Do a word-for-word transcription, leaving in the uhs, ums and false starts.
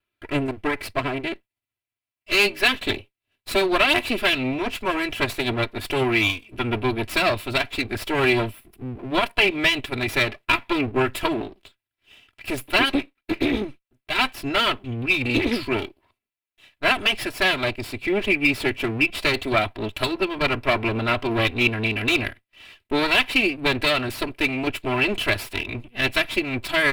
and the bricks behind it? Exactly. So what I actually found much more interesting about the story than the book itself was actually the story of what they meant when they said Apple were told. Because that that's not really true. That makes it sound like a security researcher reached out to Apple, told them about a problem, and Apple went neener, neener, neener. But what actually went on is something much more interesting, and it's actually an entire